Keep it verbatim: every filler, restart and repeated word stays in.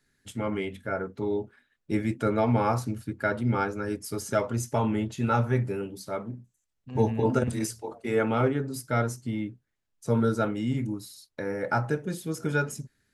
Ultimamente, cara, eu tô evitando ao máximo ficar demais na rede social, principalmente navegando, sabe? Por Uhum. conta disso, porque a maioria dos caras que são meus amigos, é, até pessoas que eu já